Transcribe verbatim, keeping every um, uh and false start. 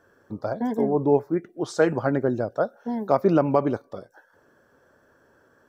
बनता है तो वो दो फीट उस साइड बाहर निकल जाता है, काफी लंबा भी लगता है।